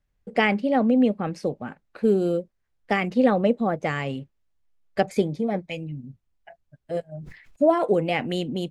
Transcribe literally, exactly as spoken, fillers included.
การที่เราไม่มีความสุขอ่ะคือการที่เราไม่พอใจกับสิ่งที่มันเป็นอยู่เออเพราะว่าอุ่นเนี่ยมีมี